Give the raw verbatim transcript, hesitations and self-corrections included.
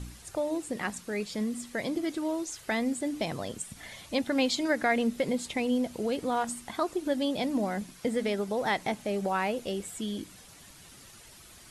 Goals and aspirations for individuals, friends, and families. Information regarding fitness training, weight loss, healthy living, and more is available at F A Y A C